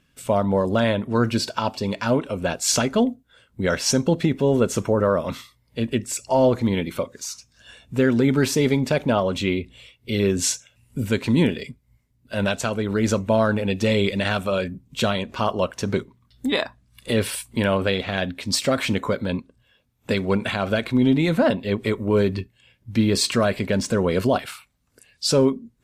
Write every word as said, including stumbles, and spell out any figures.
farm more land. We're just opting out of that cycle. We are simple people that support our own. It, it's all community focused. Their labor-saving technology is the community. And that's how they raise a barn in a day and have a giant potluck to boot. Yeah. If, you know, they had construction equipment, they wouldn't have that community event. It, it would be a strike against their way of life. So